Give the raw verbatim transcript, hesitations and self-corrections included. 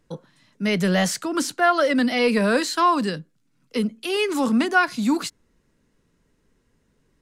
mij de les komen spellen in mijn eigen huishouden. In één voormiddag joeg